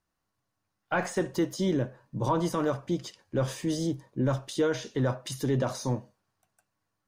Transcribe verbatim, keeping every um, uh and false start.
Acceptaient-ils, brandissant leurs piques, leurs fusils, leurs pioches et leurs pistolets d'arçon